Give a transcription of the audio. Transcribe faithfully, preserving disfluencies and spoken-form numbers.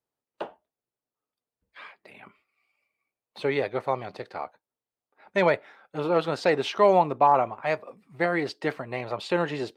Damn. So yeah, go follow me on TikTok. Anyway, as I was going to say, the scroll along the bottom, I have various different names. I'm Stoner Jesus